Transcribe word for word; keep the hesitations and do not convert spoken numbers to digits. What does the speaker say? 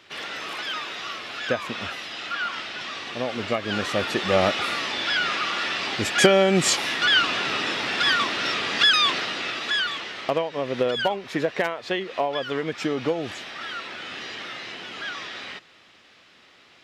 Definitely. I don't want to be dragging this out it right. There's turns. I don't know whether they're bonxes I can't see or whether they're immature gulls.